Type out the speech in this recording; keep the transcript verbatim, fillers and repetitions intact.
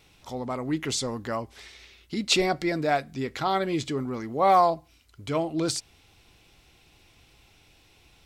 call about a week or so ago. He championed that the economy is doing really well. Don't listen